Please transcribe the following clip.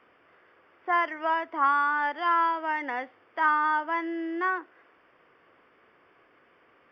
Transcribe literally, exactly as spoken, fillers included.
सर्वथा रावणस्तावन्न